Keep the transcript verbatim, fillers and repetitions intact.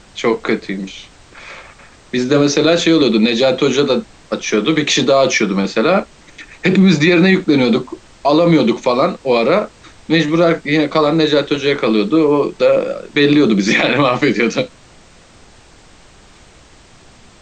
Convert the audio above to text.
Çok kötüymüş. Bizde mesela şey oluyordu. Necati Hoca da açıyordu. Bir kişi daha açıyordu mesela. Hepimiz diğerine yükleniyorduk. Alamıyorduk falan o ara. Mecbur yine kalan Necati Hoca'ya kalıyordu. O da belliyordu bizi yani, mahvediyordu.